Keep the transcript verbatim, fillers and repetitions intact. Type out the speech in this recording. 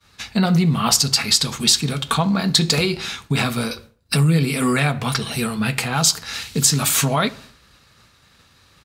And I'm the master taster of whiskey dot com, and today we have a, a really a rare bottle here on my cask. It's a Laphroaig.